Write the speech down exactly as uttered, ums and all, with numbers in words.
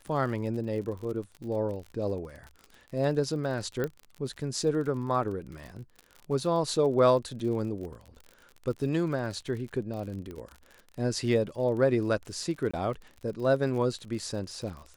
farming in the neighborhood of Laurel, Delaware, and as a master was considered a moderate man, was also well-to-do in the world. But the new master he could not endure, as he had already let the secret out that Levin was to be sent south.